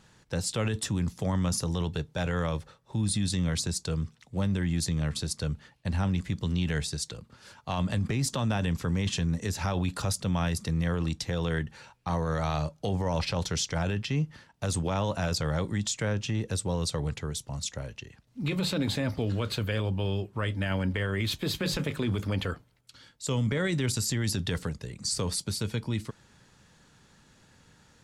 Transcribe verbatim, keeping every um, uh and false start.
that started to inform us a little bit better of who's using our system, when they're using our system, and how many people need our system. Um, and based on that information is how we customized and narrowly tailored our uh, overall shelter strategy, as well as our outreach strategy, as well as our winter response strategy. Give us an example of what's available right now in Barrie, spe- specifically with winter. So in Barrie, there's a series of different things. So specifically for